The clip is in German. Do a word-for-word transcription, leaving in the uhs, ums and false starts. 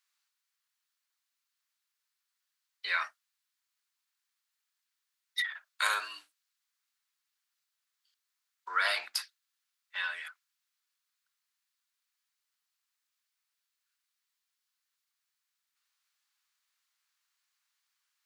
Ja. Ähm Ranked. Ja, ja.